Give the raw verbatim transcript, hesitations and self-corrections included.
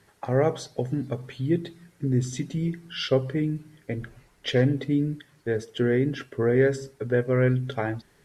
Arabs often appeared in the city shopping and chanting their strange prayers several times.